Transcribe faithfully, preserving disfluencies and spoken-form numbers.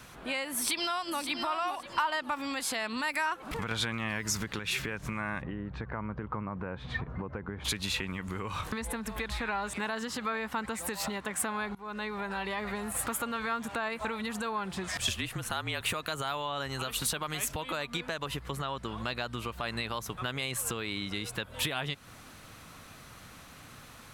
Jest zimno, nogi bolą, ale bawimy się mega. Wrażenia jak zwykle świetne i czekamy tylko na deszcz, bo tego jeszcze dzisiaj nie było. Jestem tu pierwszy raz, na razie się bawię fantastycznie, tak samo jak było na Juvenaliach, więc postanowiłam tutaj również dołączyć. Przyszliśmy sami, jak się okazało, ale nie zawsze trzeba mieć spoko ekipę, bo się poznało tu mega dużo fajnych osób na miejscu i gdzieś te przyjaźnie